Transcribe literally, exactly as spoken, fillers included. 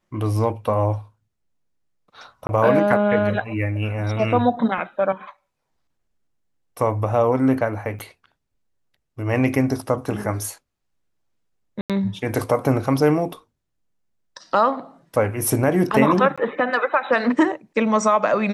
بالظبط اه. طب هقول لك على أه حاجة لا، يعني مش شايفاه أم، مقنع الصراحة. طب هقول لك على حاجة. بما انك انت اخترت الخمسة، مش مم. انت اخترت ان الخمسة يموتوا؟ اه، طيب السيناريو انا التاني. اخترت، استنى بس عشان كلمة صعبة قوي،